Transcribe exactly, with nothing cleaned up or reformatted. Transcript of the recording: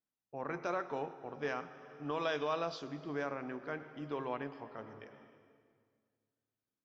Horretarako, ordea, nola edo hala zuritu beharra neukan idoloaren jokabidea.